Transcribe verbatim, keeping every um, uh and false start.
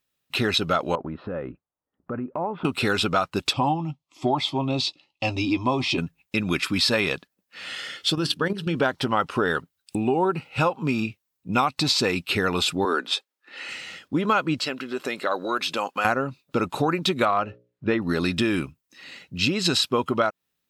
cares about what we say, but he also cares about the tone, forcefulness, and the emotion in which we say it. So this brings me back to my prayer. Lord, help me not to say careless words. We might be tempted to think our words don't matter, but according to God, they really do. Jesus spoke about